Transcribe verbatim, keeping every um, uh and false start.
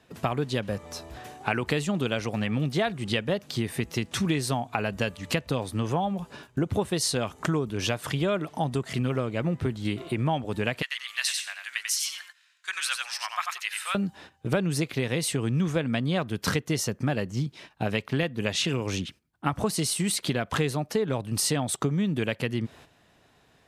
par le diabète. À l'occasion de la journée mondiale du diabète qui est fêtée tous les ans à la date du quatorze novembre, le professeur Claude Jaffriol, endocrinologue à Montpellier et membre de l'Académie nationale de médecine, que nous avons joint par téléphone, va nous éclairer sur une nouvelle manière de traiter cette maladie avec l'aide de la chirurgie. Un processus qu'il a présenté lors d'une séance commune de l'Académie